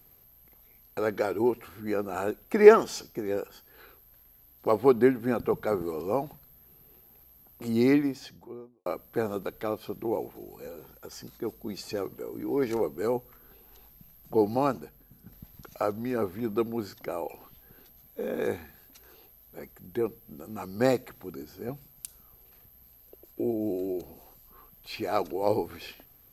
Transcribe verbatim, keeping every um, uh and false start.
Era garoto, vinha na rádio, criança, criança. O avô dele vinha tocar violão e ele segurando a perna da calça do avô. Era assim que eu conheci a Abel. E hoje o Abel comanda a minha vida musical. É, é dentro, na M E C, por exemplo, o Tiago Alves